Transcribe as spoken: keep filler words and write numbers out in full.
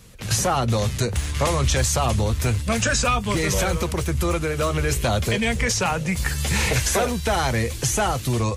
Sadot, però non c'è Sabot. Non c'è Sabot. Che è il santo protettore delle donne d'estate. E neanche Sadik. Salutare, saturo,